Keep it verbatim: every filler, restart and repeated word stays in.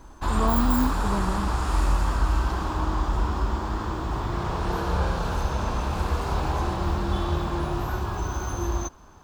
Roman women.